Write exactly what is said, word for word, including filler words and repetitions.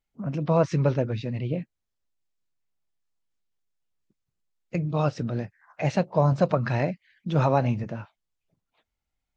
मतलब बहुत सिंपल सा क्वेश्चन है, ठीक है। एक बहुत सिंपल है। ऐसा कौन सा पंखा है जो हवा नहीं देता?